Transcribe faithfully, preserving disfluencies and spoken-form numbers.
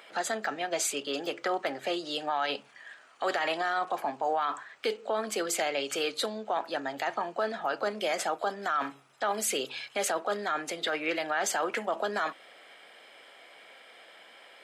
發生咁樣嘅事件亦都並非意外。澳大利亞國防部話，激光照射嚟自中國人民解放軍海軍嘅一艘軍艦，當時一艘軍艦正在與另外一艘中國軍艦